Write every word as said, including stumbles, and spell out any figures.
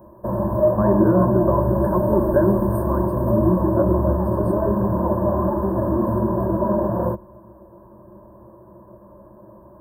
I learned about a couple of very exciting new developments this week.